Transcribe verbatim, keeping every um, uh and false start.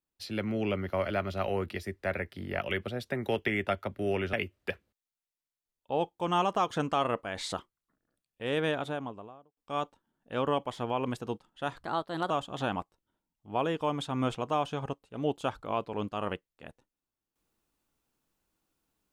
sille muulle, mikä on elämänsä oikeasti tärkeää, olipa se sitten koti taikka puoliso itse. Ootko nää latauksen tarpeessa? E V-asemalta laadukkaat, Euroopassa valmistetut sähköautojen latausasemat. Valikoimissa myös latausjohdot ja muut sähköautoilun tarvikkeet.